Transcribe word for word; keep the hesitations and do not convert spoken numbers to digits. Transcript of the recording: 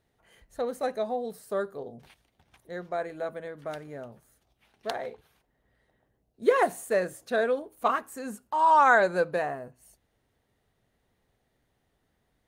So it's like a whole circle. Everybody loving everybody else. Right. Yes, says Turtle. Foxes are the best.